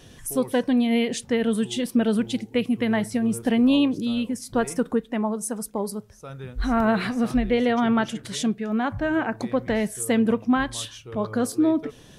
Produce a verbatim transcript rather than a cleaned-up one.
Съответно, ние ще разучи, сме разучили техните най-силни страни и ситуациите, от които те могат да се възползват. А, в неделя е матч от шампионата, а купата е съвсем друг матч, по-късно.